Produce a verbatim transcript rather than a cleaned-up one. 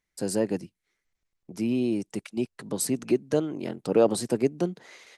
سذاجة دي. دي تكنيك بسيط جدا، يعني طريقة بسيطة جدا